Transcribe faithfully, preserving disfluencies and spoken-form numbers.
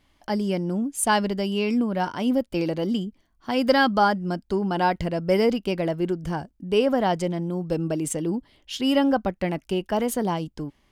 ಅಲಿಯನ್ನು ಸಾವಿರದ ಏಳುನೂರ ಐವತ್ತೇಳರಲ್ಲಿ ಹೈದರಾಬಾದ್ ಮತ್ತು ಮರಾಠರ ಬೆದರಿಕೆಗಳ ವಿರುದ್ಧ ದೇವರಾಜನನ್ನು ಬೆಂಬಲಿಸಲು ಶ್ರೀರಂಗಪಟ್ಟಣಕ್ಕೆ ಕರೆಸಲಾಯಿತು.